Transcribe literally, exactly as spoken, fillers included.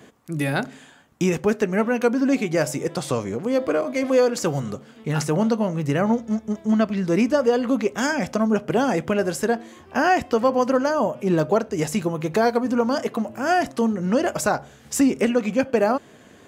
Ya. Y después terminó el primer capítulo y dije, ya, sí, esto es obvio. Voy a, pero ok, voy a ver el segundo. Y en el segundo como que tiraron un, un, una pildorita de algo que, ah, esto no me lo esperaba. Y después en la tercera, ah, esto va para otro lado. Y en la cuarta, y así, como que cada capítulo más es como, ah, esto no era, o sea, sí, es lo que yo esperaba.